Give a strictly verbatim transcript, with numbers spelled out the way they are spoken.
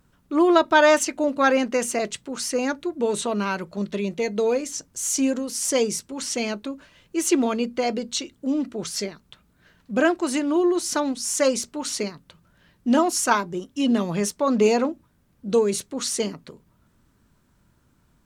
Lula aparece com quarenta e sete por cento, Bolsonaro com trinta e dois por cento, Ciro seis por cento e Simone Tebet um por cento. Brancos e nulos são seis por cento. Não sabem e não responderam, dois por cento.